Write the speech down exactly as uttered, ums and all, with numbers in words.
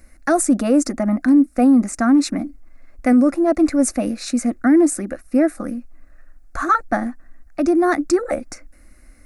Elsie gazed at them in unfeigned astonishment. Then, looking up into his face, she said earnestly but fearfully, "Papa, I did not do it."